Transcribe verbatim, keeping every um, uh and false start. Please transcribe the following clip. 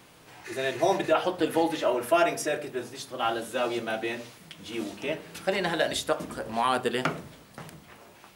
اذا هون بدي احط الفولتج او الفايرنج سيركت بس تشتغل على الزاويه ما بين جي وكي. خلينا هلا نشتق معادله